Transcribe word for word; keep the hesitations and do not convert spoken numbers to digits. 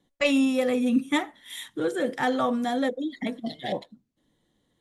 ปีอะไรอย่างเงี้ยรู้สึกอารมณ์นั้นเลยไม่อยากให้เขาจบ